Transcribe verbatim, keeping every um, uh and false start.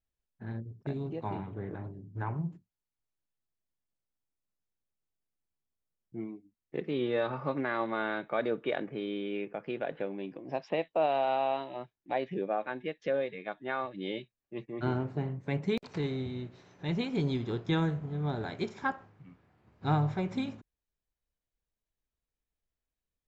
À, Bạn chứ tiếp đi. còn về là nóng. Ừ. Thế thì ờ, hôm nào mà có điều kiện thì có khi vợ chồng mình cũng sắp xếp ờ, bay thử vào Phan Thiết chơi để gặp nhau nhỉ? Ờ, Phan, Phan Thiết thì Phan Thiết thì nhiều chỗ chơi nhưng mà lại ít khách. Ờ, Phan Thiết